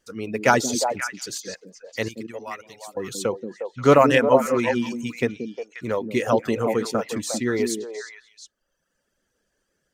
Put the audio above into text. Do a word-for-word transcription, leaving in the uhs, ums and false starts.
I mean, the guy's just consistent, and he can do a lot of things for you. So good on him. Hopefully he, he can, you know, get healthy, and hopefully it's not too serious.